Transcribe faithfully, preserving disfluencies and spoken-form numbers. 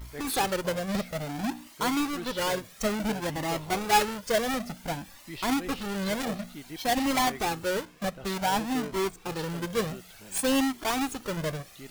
ಸಾವಿರದ ಒಂಬತ್ತರಲ್ಲಿ ಅನಿರುದ್ಧ ರಾಯ್ ಚೌಧರಿಯವರ ಬಂಗಾಳಿ ಚಲನಚಿತ್ರ ಅಂತಹೀನಲ್ಲಿ ಶರ್ಮಿಳಾ ಟಾಗೋರ್ ಮತ್ತು ರಾಹುಲ್ ಬೋಸ್ ಅವರೊಂದಿಗೆ ಸೇನ್ ಕಾಣಿಸಿಕೊಂಡರು.